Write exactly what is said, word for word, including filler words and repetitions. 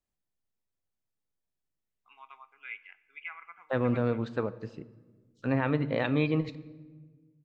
মতামত হলো এইটা। তুমি কি আমার কথা হ্যাঁ বুঝতে বন্ধু, আমি পারছো? বুঝতে পারতেছি। মানে আমি আমি এই জিনিসটা